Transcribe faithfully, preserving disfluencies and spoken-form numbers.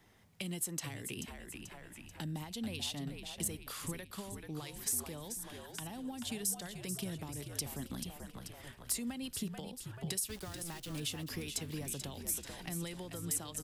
in its entirety. entirety. Imagination, Imagination is a critical, critical life skill, life and I want you to start thinking about it differently. Too many people disregard imagination and creativity as adults and label themselves